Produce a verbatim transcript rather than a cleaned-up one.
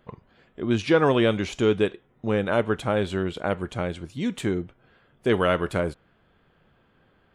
It was generally understood that when advertisers advertised with YouTube, they were advertising